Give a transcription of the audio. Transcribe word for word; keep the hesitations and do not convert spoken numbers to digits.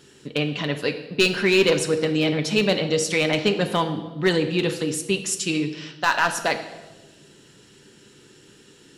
in kind of like being creatives within the entertainment industry. And I think the film really beautifully speaks to that aspect